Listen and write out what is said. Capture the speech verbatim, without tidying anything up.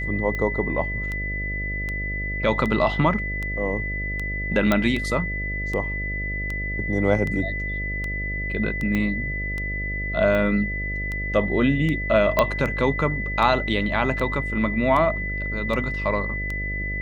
ان هو الكوكب الاحمر. كوكب الاحمر اه ده المريخ صح؟ صح. اتنين واحد ليك. كده اتنين. أم... طب قول لي اكتر كوكب أعلى، يعني اعلى كوكب في المجموعة درجة حرارة.